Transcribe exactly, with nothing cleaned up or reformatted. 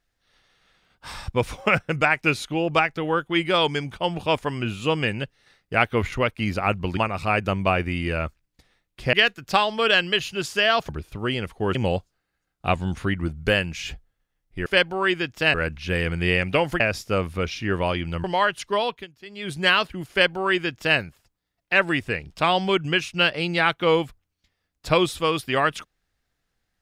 Before back to school, back to work we go. Mimkomcha from Zumin. Yaakov Shwecki's Ad Manachai done by the uh, Get the Talmud and Mishnah Sale for number three, and of course, Avram Fried with Bench here. February the tenth at J M in the A M. Don't forget of uh, Sheer Volume number. Art Scroll continues now through February the tenth. Everything. Talmud, Mishnah, Ein Yaakov, Tosfos, the Art Scroll.